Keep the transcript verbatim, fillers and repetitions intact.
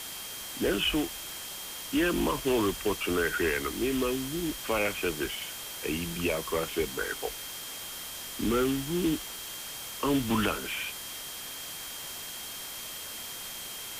Nanso ye ma ho report na hwe no me mangu fire service ayi bia akra se beko mangu ambulance